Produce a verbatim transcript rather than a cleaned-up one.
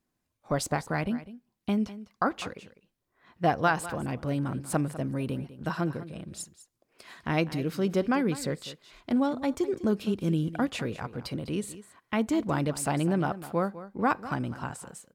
horseback riding, and archery. That last one I blame on some of them reading The Hunger Games. I dutifully did my research, and while I didn't locate any archery opportunities, I did wind up signing them up for rock climbing classes.